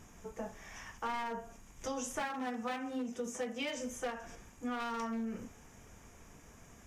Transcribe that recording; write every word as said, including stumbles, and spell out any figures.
А, то же самое ваниль тут содержится. А,